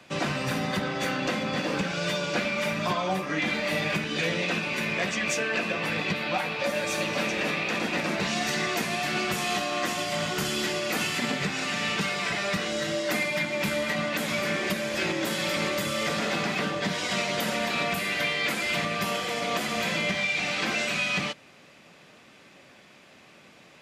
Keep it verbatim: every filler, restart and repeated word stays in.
Hungry every day that you turned on me like this today.